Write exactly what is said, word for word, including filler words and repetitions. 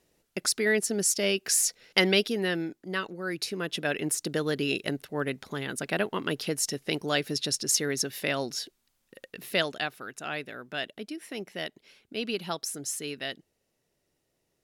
experiencing mistakes and making them not worry too much about instability and thwarted plans. Like, I don't want my kids to think life is just a series of failed failed efforts either. But I do think that maybe it helps them see that